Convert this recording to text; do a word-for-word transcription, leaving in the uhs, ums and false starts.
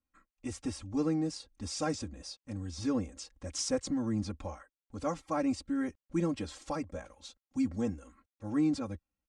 It's this willingness, decisiveness, and resilience that sets Marines apart. With our fighting spirit, we don't just fight battles, we win them. Marines are the